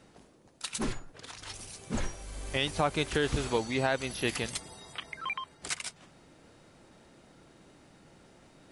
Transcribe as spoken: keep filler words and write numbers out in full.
Ain't talking churches, but we having chicken.